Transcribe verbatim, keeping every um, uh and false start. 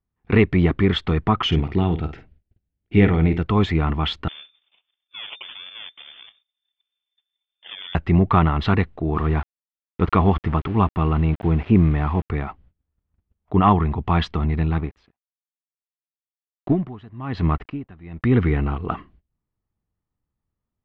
repi ja pirstoi paksuimmat lautat, hieroi niitä toisiaan vastaan, jätti mukanaan sadekuuroja, jotka hohtivat ulapalla niin kuin himmeä hopea, kun aurinko paistoi niiden lävitse. Kumpuiset maisemat kiitävien pilvien alla.